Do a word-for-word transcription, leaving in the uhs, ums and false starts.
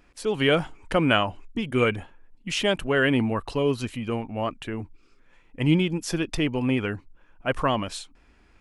Sylvia, come now, be good. You shan't wear any more clothes if you don't want to. And you needn't sit at table neither, I promise.